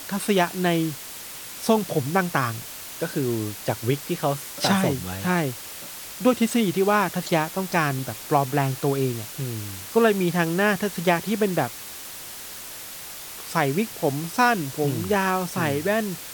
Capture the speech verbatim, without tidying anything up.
ทัศยะในทรงผมต่างๆก็คือจากวิกที่เขาสะสมไว้ใช่ด้วยทฤษฎีที่ว่าทัศยะต้องการแบบปลอมแปลงตัวเองอ่ะก็เลยมีทางหน้าทัศยะที่เป็นแบบใส่วิกผมสั้นผมยาวใส่แว่น